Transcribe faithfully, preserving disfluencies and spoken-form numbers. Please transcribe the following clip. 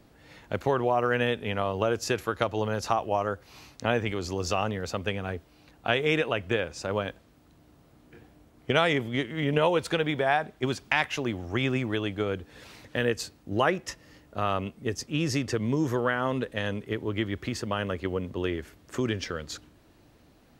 I poured water in it, you know, let it sit for a couple of minutes, hot water. I think it was lasagna or something, and I, I ate it like this. I went, you know, you, you, you know it's going to be bad? It was actually really, really good. And it's light, um, it's easy to move around, and it will give you peace of mind like you wouldn't believe. Food insurance.